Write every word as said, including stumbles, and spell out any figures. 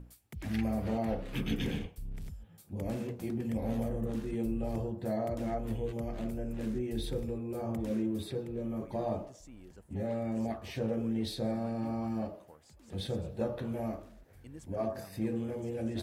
أما بعد وعن ابن عمر رضي الله تعالى عنهما أن النبي صلى الله عليه وسلم قال يا معشر النساء تصدقنا وأكثرن من